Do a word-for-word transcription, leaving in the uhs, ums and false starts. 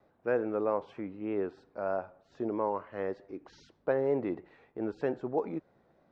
that in the last few years uh, cinema has expanded in the sense of what you